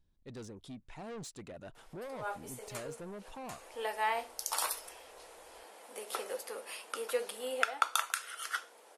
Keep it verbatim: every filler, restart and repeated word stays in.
It doesn't keep parents together. More often, it tears them apart. लगाए देखिए दोस्तों, ये जो घी है